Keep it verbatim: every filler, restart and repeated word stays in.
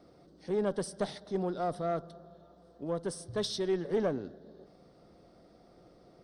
حين تستحكم الآفات وتستشري العلل